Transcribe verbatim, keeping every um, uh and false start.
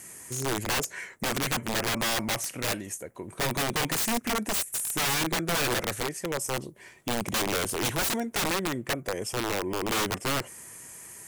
ese disfraz, no tienes que ponerlo nada más realista. Con, con, con, con que simplemente se den cuenta de la referencia va a ser increíble eso. Y justamente a mí me encanta eso, lo, lo, lo divertido